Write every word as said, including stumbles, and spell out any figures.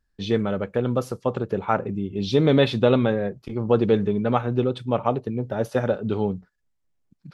الجيم انا بتكلم بس في فتره الحرق دي. الجيم ماشي، ده لما تيجي في بودي بيلدينج، انما احنا دلوقتي في مرحله ان انت عايز تحرق دهون.